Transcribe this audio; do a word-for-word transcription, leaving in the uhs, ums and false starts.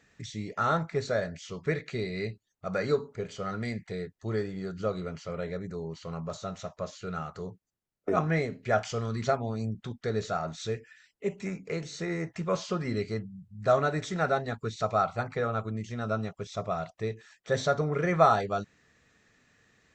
Sì, ha anche senso perché, vabbè, io personalmente pure di videogiochi, penso avrai capito, sono abbastanza appassionato, però a Sì. me piacciono, diciamo, in tutte le salse e, ti- e se ti posso dire che da una decina d'anni a questa parte, anche da una quindicina d'anni a questa parte, c'è stato un revival